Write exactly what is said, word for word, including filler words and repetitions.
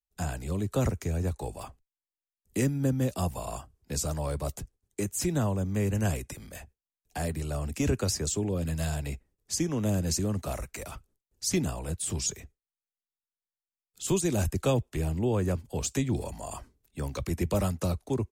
Ääni oli karkea ja kova. Emme me avaa, ne sanoivat, et sinä ole meidän äitimme. Äidillä on kirkas ja suloinen ääni, sinun äänesi on karkea. Sinä olet susi. Susi lähti kauppiaan luo ja osti juomaa, jonka piti parantaa kurkkuja